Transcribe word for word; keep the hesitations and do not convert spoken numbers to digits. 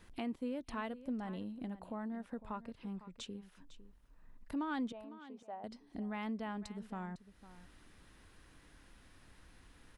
Anthea tied up the money in a corner of her pocket handkerchief. "Come on, James," she said, and ran down to the farm.